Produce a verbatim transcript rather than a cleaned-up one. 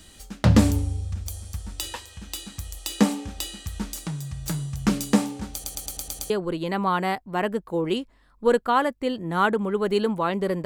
ஒரு இனமான வரகுக் கோழி ஒரு காலத்தில் நாடு முழுவதிலும் வாழ்ந்திருந்த